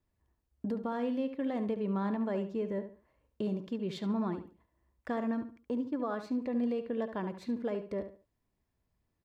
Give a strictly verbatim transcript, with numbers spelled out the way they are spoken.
ദുബായിലേക്കുള്ള എൻ്റെ വിമാനം വൈകിയത് എനിക്ക് വിഷമമായി. കാരണം എനിക്ക് വാഷിങ്ടണിലേക്കുള്ള കണക്ഷൻ ഫ്ലൈറ്റ്